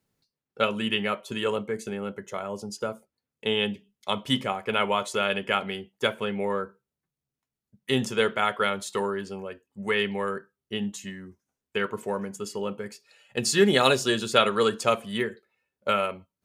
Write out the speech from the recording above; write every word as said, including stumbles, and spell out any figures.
uh, leading up to the Olympics and the Olympic trials and stuff, and on Peacock, and I watched that, and it got me definitely more into their background stories and like way more into their performance this Olympics. And Suni honestly has just had a really tough year. Um,